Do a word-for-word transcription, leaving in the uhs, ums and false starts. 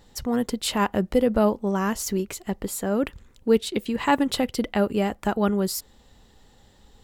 Just wanted to chat a bit about last week's episode, which if you haven't checked it out yet, that one was